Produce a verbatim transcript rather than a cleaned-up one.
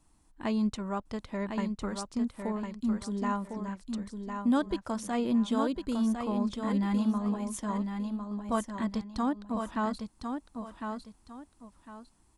I interrupted her by bursting forth into loud laughter, not because I enjoyed being called an animal myself, but at the thought of how